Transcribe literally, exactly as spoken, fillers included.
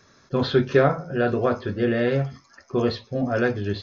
Dans ce cas, la droite d'Euler correspond à l'axe de